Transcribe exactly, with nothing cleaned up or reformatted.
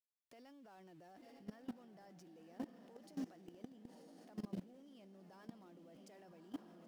ತೆಲಂಗಾಣದ ನಲ್ಗೊಂಡ ಜಿಲ್ಲೆಯ ಪೋಚಂಪಲ್ಲಿಯಲ್ಲಿ ತಮ್ಮ ಭೂಮಿಯನ್ನು ದಾನ ಮಾಡುವ ಚಳವಳಿ